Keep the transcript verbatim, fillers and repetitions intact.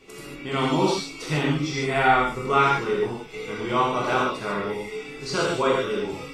You know, most Timbs, you have the black label, and we all thought that was terrible. This has white label.